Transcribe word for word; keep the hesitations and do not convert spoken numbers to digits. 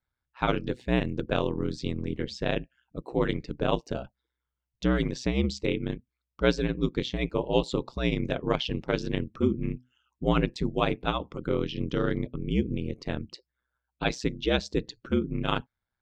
How to defend, the Belarusian leader said, according to Belta. During the same statement, President Lukashenko also claimed that Russian President Putin wanted to wipe out Prigozhin during a mutiny attempt. I suggested to Putin not